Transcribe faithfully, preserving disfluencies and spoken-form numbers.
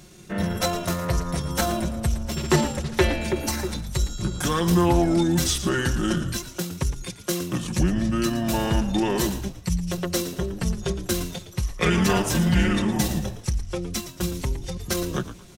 Got no roots, baby. There's wind in my blood. Ain't nothing new.